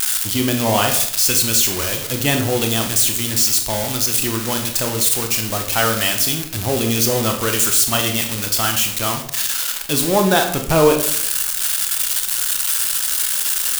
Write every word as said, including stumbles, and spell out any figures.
Human life, says Mister Wegg, again holding out Mister Venus's palm as if he were going to tell his fortune by chiromancy, and holding his own up ready for smiting it when the time should come, is one that the poet